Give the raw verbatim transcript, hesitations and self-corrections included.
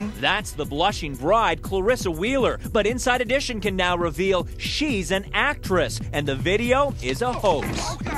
That's the blushing bride, Clarissa Wheeler. But Inside Edition can now reveal she's an actress, and the video is a hoax.